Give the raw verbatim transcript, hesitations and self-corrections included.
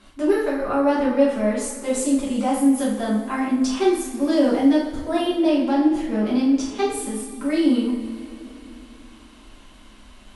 The river, or rather rivers, there seem to be dozens of them, are intense blue, and the plain they run through an intensest green.